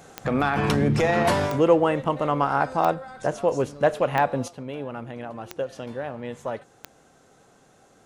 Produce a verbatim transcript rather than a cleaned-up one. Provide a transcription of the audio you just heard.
My crew cat. Lil Wayne pumping on my iPod. That's what was. That's what happens to me when I'm hanging out with my stepson Graham. I mean, it's like